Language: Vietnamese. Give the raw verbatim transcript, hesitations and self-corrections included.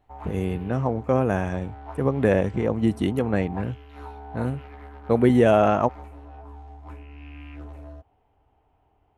thì nó không có là cái vấn đề khi ông di chuyển trong này nữa đó. Còn bây giờ ông